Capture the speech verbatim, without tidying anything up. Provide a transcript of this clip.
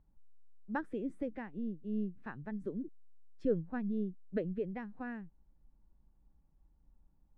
Bác sĩ xê ca i i Phạm Văn Dũng, trưởng khoa nhi, Bệnh viện Đa khoa